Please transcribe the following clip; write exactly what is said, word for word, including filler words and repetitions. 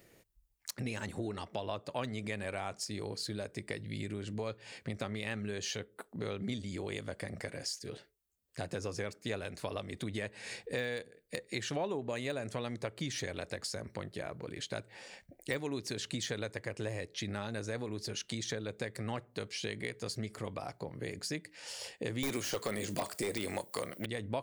néhány hónap alatt annyi generáció születik egy vírusból, mint ami emlősökből millió éveken keresztül. Tehát ez azért jelent valamit, ugye? És valóban jelent valamit a kísérletek szempontjából is. Tehát evolúciós kísérleteket lehet csinálni, az evolúciós kísérletek nagy többségét az mikrobákon végzik, vírusokon és baktériumokon. Ugye egy